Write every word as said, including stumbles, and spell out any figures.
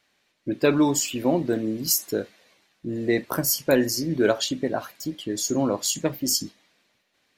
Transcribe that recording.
Le tableau suivant donne liste les principales îles de l'archipel arctique selon leur superficie.